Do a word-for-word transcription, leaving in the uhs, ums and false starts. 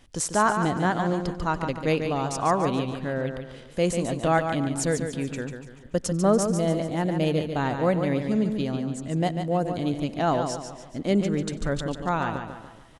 To stop meant not only to pocket a great loss already incurred, facing a dark and uncertain future, but to most men animated by ordinary human feelings, it meant more than anything else, an injury to personal pride.